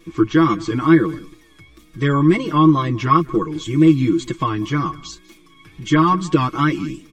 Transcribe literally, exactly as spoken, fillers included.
for jobs in Ireland. There are many online job portals you may use to find jobs. jobs dot I E